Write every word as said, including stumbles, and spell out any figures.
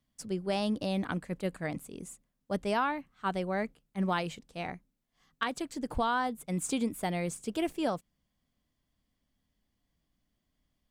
will be weighing in on cryptocurrencies, what they are, how they work, and why you should care. I took to the quads and student centers to get a feel